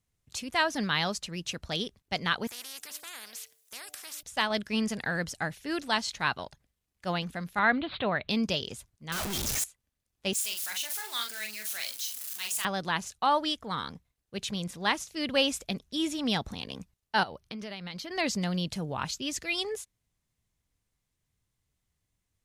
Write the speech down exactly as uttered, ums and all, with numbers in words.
two thousand miles to reach your plate, but not with eighty acres Farms. Their crisp salad greens and herbs are food less traveled, going from farm to store in days, not weeks. They stay fresher for longer in your fridge. My salad lasts all week long, which means less food waste and easy meal planning. Oh, and did I mention there's no need to wash these greens?